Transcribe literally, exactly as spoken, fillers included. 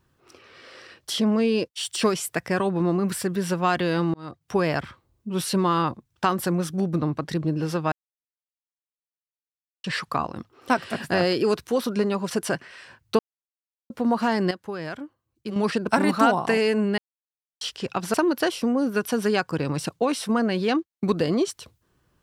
Чи ми щось таке робимо? Ми собі заварюємо пуер з усіма танцями з бубном, потрібні для заварювання. Чи шукали. Так, так, так. І от посуд для нього все це. То допомагає не пуер, і може допомагати не а саме це, що ми за це заякорюємося. Ось в мене є буденність,